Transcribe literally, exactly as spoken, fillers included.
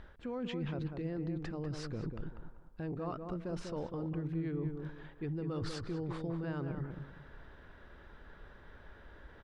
Georgie had a dandy telescope, and got the vessel under view in the most skillful manner.